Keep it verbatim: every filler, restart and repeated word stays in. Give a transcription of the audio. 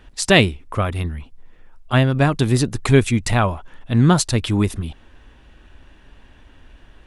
"Stay," cried Henry. "I am about to visit the Curfew Tower, and must take you with me."